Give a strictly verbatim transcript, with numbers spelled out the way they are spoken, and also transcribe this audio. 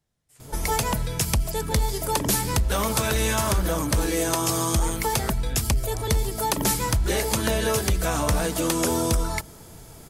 Don't call it on, don't call it on.